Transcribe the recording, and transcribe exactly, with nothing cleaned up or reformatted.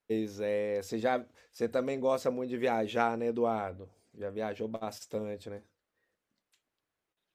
Pois é, você já, você também gosta muito de viajar, né, Eduardo? Já viajou bastante, né?